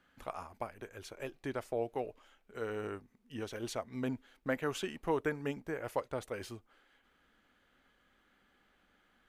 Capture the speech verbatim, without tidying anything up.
arbejde, altså alt det, der foregår øh, i os alle sammen. Men man kan jo se på den mængde af folk, der er stresset.